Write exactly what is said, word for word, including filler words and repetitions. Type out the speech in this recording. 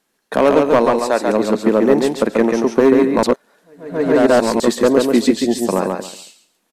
Cal adequar l'alçària dels apilaments perquè no superi els sistemes físics instal·lats.